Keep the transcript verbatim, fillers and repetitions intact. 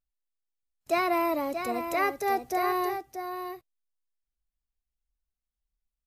Da da da da da da da.